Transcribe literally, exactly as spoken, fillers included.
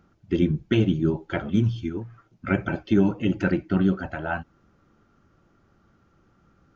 del Imperio carolingio repartió el territorio catalán